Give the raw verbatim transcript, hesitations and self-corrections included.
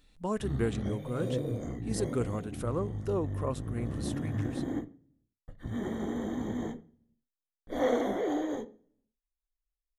Barton bears you no grudge. He's a good-hearted fellow, though cross-grained with strangers.